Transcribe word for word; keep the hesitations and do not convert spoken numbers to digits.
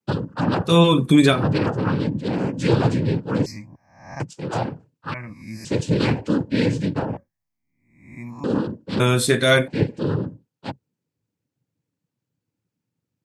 তো তুমি জানো। জি। আর সেটা